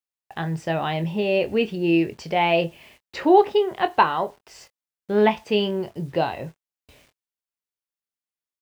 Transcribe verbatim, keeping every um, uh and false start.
And so I am here with you today talking about letting go.